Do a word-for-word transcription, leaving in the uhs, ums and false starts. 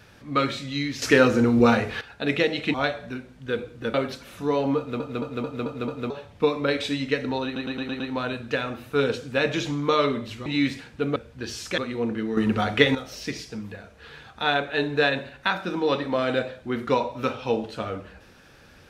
most used scales in a way. And again, you can buy the, the, the notes from the, the, the, the, the, the, but make sure you get them all minor down first. They're just modes, right? You use the, the scale you want to be worrying about, getting that system down. Um, and then after the melodic minor, we've got the whole tone.